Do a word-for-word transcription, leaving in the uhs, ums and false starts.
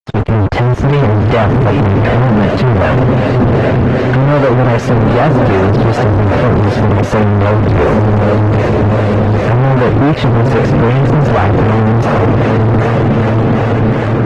with the intensity and depth of my commitment to them. I know that what I say yes to is just as important as what I say no to. I know that each of us experiences life in our own time.